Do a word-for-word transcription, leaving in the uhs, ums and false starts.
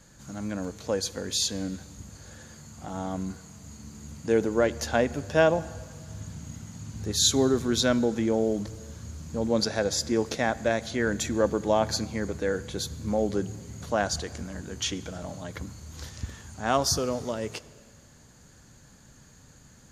and I'm going to replace very soon. Um, they're the right type of paddle. They sort of resemble the old the old ones that had a steel cap back here and two rubber blocks in here, but they're just molded plastic, and they're, they're cheap, and I don't like them. I also don't like